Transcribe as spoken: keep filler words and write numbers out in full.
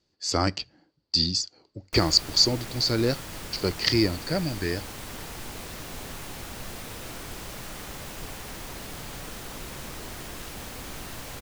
cinq, dix ou quinze pour cent de ton salaire, tu vas créer un camembert